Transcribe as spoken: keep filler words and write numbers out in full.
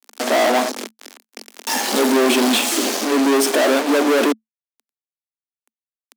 Calma. Meu Deus, gente. Meu Deus, cara. E agora?